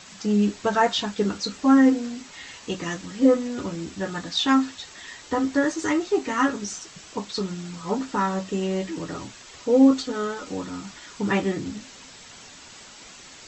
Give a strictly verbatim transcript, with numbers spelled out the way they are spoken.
die Bereitschaft, jemand zu folgen, egal wohin, und wenn man das schafft, dann, dann ist es eigentlich egal, ob es um einen Raumfahrer geht oder um Brote oder um einen